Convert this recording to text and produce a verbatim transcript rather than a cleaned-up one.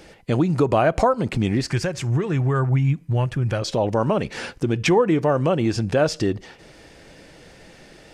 And we can go buy apartment communities because that's really where we want to invest all of our money. The majority of our money is invested